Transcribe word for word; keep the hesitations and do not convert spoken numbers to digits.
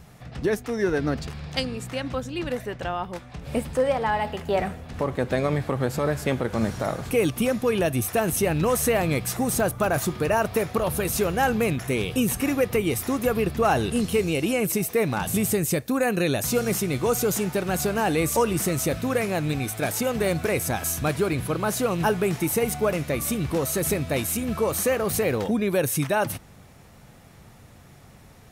Yo estudio de noche. En mis tiempos libres de trabajo. Estudio a la hora que quiero. Porque tengo a mis profesores siempre conectados. Que el tiempo y la distancia no sean excusas para superarte profesionalmente. Inscríbete y estudia virtual. Ingeniería en Sistemas, licenciatura en Relaciones y Negocios Internacionales o licenciatura en Administración de Empresas. Mayor información al veintiséis cuarenta y cinco, sesenta y cinco cero cero. Universidad